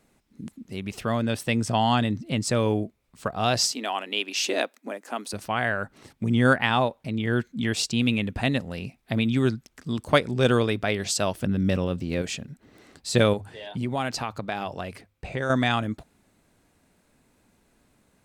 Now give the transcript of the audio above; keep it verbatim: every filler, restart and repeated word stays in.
they'd be throwing those things on. And, and so for us, you know, on a Navy ship, when it comes to fire, when you're out and you're you're steaming independently, I mean, you were quite literally by yourself in the middle of the ocean. So yeah. you want to talk about like paramount importance.